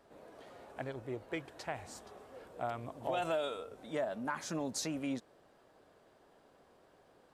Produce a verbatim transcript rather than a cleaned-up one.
And it'll be a big test. Um, Whether, yeah, national T V